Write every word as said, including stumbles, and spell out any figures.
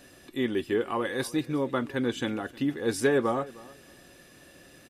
ähnliche, aber er ist nicht nur beim Tennis Channel aktiv, er ist selber